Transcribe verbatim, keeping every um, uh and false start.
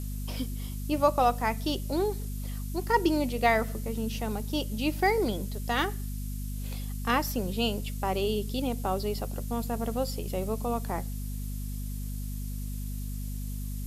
E vou colocar aqui um, um cabinho de garfo, que a gente chama aqui de fermento, tá? Assim, gente, parei aqui, né? Pausei só pra mostrar pra vocês. Aí, eu vou colocar